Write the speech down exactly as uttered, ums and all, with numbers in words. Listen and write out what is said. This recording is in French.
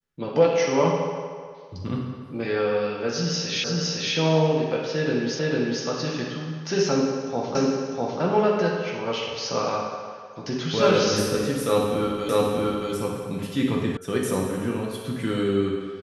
ma boîte, tu vois. Mhm. Mais euh, vas-y, c'est chi- vas-y, c'est chiant, les papiers, l'administratif, l'administratif et tout. Tu sais, ça me prend, ça me prend vraiment la tête, tu vois. Je trouve ça. Quand t'es tout Ouais, seul, c'est. l'administratif, c'est un peu, c'est un peu, c'est un peu compliqué quand t'es. C'est vrai que c'est un peu dur, hein. Surtout que